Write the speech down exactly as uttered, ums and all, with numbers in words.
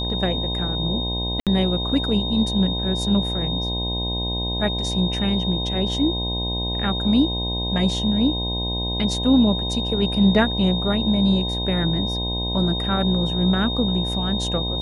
captivate the cardinal, and they were quickly intimate personal friends, practicing transmutation, alchemy, masonry, and still more particularly conducting a great many experiments on the cardinal's remarkably fine stock of